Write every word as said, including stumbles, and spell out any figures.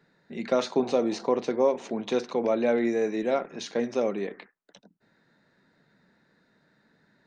Ikaskuntza bizkortzeko funtsezko baliabide dira eskaintza horiek.